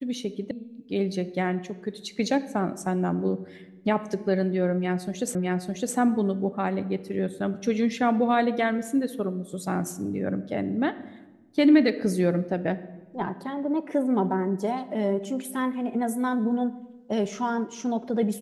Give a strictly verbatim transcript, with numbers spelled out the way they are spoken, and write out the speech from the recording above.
Kötü bir şekilde gelecek. Yani çok kötü çıkacaksan senden bu yaptıkların diyorum. Yani sonuçta yani sonuçta sen bunu bu hale getiriyorsun. Yani bu çocuğun şu an bu hale gelmesinin de sorumlusu sensin diyorum kendime. Kendime de kızıyorum tabii. Ya kendine kızma bence. Ee, çünkü sen hani en azından bunun e, şu an şu noktada bir